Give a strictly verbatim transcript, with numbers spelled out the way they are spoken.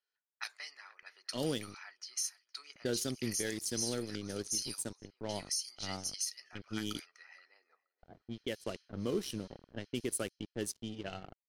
Owen does something very similar when he knows he did something wrong. Uh, and he uh, he gets like emotional, and I think it's like because he uh,